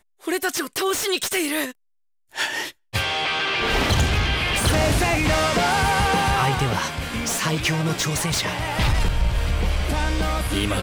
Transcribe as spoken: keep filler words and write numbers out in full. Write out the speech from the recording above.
俺たちを倒しに来ている。相手は最強の挑戦者。今